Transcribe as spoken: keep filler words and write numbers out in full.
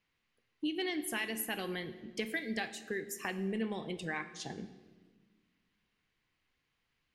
Even inside a settlement, different Dutch groups had minimal interaction.